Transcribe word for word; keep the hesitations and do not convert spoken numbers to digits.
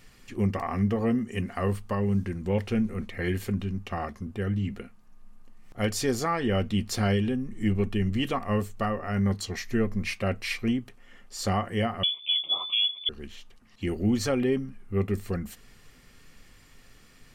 unter anderem in aufbauenden Worten und helfenden Taten der Liebe. Als Jesaja die Zeilen über den Wiederaufbau einer zerstörten Stadt schrieb, sah er auf das Gericht. Jerusalem würde von